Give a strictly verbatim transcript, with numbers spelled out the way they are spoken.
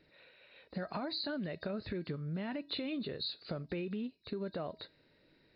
There are some that go through dramatic changes from baby to adult.